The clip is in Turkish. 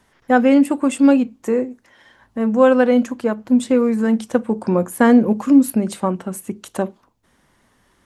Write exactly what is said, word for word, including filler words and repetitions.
Ya benim çok hoşuma gitti. E, Bu aralar en çok yaptığım şey o yüzden kitap okumak. Sen okur musun hiç fantastik kitap?